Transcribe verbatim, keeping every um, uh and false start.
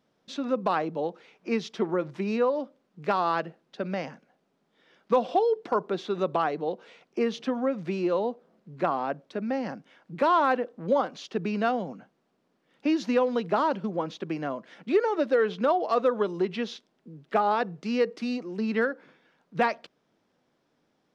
of the Bible is to reveal God to man. The whole purpose of the Bible is to reveal God to man. God wants to be known. He's the only God who wants to be known. Do you know that there is no other religious God, deity, leader that